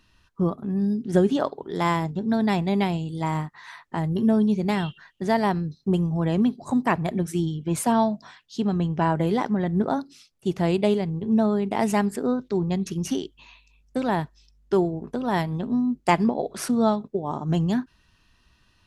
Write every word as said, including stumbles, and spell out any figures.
hướng, giới thiệu là những nơi này nơi này là à, những nơi như thế nào. Thực ra là mình hồi đấy mình cũng không cảm nhận được gì, về sau khi mà mình vào đấy lại một lần nữa thì thấy đây là những nơi đã giam giữ tù nhân chính trị, tức là tù tức là những cán bộ xưa của mình á.